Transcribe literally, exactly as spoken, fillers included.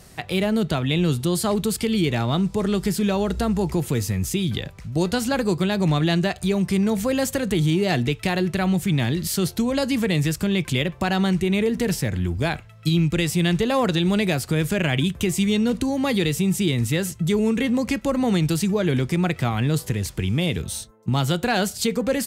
era notable en los dos autos que lideraban, por lo que su labor tampoco fue sencilla. Bottas largó con la goma blanda y aunque no fue la estrategia ideal de cara al tramo final, sostuvo las diferencias con Leclerc para mantener el tercer lugar. Impresionante labor del monegasco de Ferrari, que si bien no tuvo mayores incidencias, llevó un ritmo que por momentos igualó lo que marcaban los tres primeros. Más atrás, Checo Pérez